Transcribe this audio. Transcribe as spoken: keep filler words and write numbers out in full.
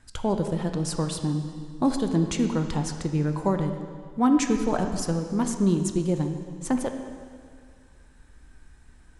told of the Headless Horseman, most of them too grotesque to be recorded. One truthful episode must needs be given, since it